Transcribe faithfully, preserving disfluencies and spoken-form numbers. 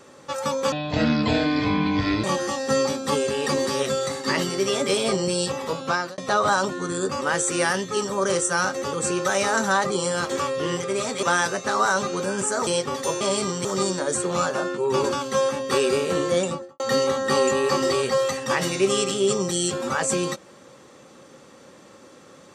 Pagkatawang kudut masiantin oresa tusibaya hadia pagkatawang kudun sawit open unina suaraku dirinde dirinde anirindi masih